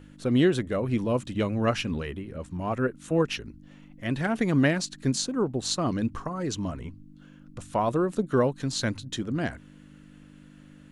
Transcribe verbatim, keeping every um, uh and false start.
Some years ago, he loved a young Russian lady of moderate fortune, and having amassed a considerable sum in prize money, the father of the girl consented to the match.